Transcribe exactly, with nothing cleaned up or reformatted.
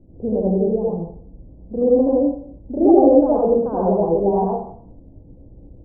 ที่มันเรื่องรู้ไหมเรื่องนั้นกลายเป็นข่าวใหญ่ไปแล้ว